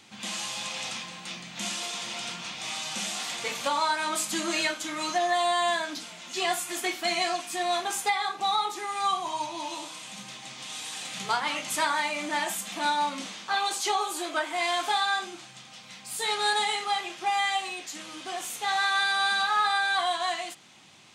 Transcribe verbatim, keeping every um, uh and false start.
They thought I was too young to rule the land, just as they failed to understand born to rule. My time has come, I was chosen by heaven. Say my name when you pray to the sky.